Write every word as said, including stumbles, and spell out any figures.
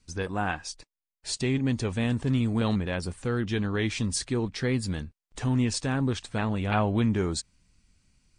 that last. Statement of Anthony Wilmot. As a third-generation skilled tradesman, Tony established Valley Isle Windows